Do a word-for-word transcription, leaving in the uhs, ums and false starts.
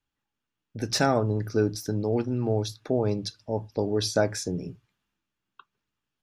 The town includes the northernmost point of Lower Saxony.